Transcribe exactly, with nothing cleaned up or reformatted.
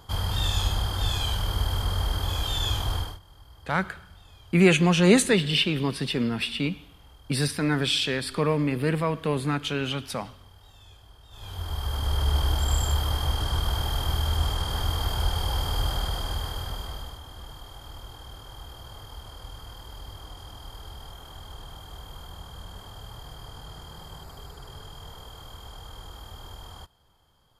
Tak? I wiesz, może jesteś dzisiaj w mocy ciemności i zastanawiasz się, skoro mnie wyrwał, to znaczy, że co?